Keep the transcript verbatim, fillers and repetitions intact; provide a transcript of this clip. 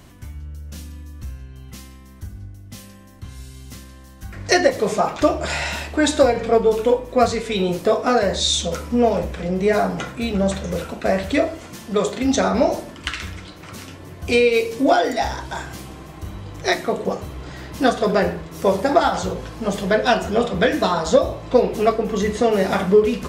Ed ecco fatto, questo è il prodotto quasi finito. Adesso noi prendiamo il nostro bel coperchio, lo stringiamo e voilà, ecco qua il nostro bel portavaso, il nostro bel, anzi il nostro bel vaso con una composizione arboricola